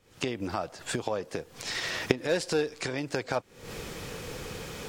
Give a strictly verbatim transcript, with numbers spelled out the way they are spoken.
gegeben hat für heute. In erster Korinther Kapitel